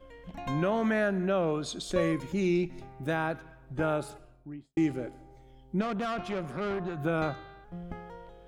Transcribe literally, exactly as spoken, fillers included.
No man knows save he that does receive it. No doubt you have heard the